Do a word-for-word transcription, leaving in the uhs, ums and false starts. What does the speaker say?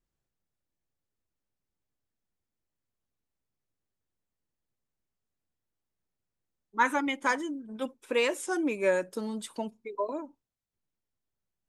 Mas a metade do preço, amiga, tu não desconfiou?